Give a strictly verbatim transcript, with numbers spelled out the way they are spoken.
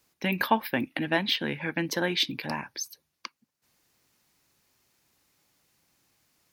then coughing, and eventually her ventilation collapsed.